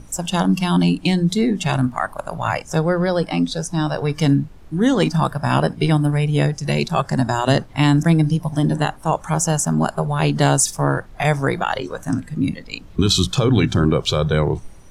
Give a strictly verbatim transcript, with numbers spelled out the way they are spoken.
of Chatham County into Chatham Park with a white. So we're really anxious now that we can really talk about it, be on the radio today talking about it, and bringing people into that thought process and what the white does for everybody within the community. This is totally turned upside down with